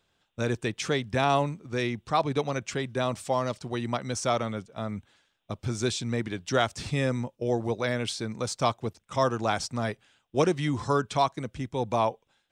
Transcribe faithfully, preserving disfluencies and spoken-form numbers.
that if they trade down, they probably don't want to trade down far enough to where you might miss out on a, on a position maybe to draft him or Will Anderson. Let's talk with Carter last night. What have you heard talking to people about